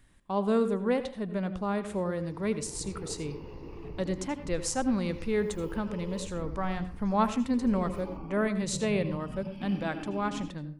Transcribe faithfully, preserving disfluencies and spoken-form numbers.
Although the writ had been applied for in the greatest secrecy, a detective suddenly appeared to accompany Mister O'Brien from Washington to Norfolk during his stay in Norfolk and back to Washington.